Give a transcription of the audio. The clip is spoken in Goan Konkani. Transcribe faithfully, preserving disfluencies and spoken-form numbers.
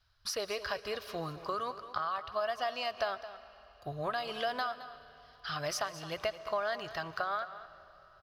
सेवे खातीर फोन करूंक आठ वरां जालीं आतां, कोण आयिल्लो ना. हांवें सांगिल्लें तें कळ्ळां न्ही तांकां?